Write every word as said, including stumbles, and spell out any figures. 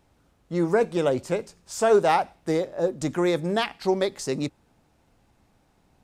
you regulate it so that the uh, degree of natural mixing, you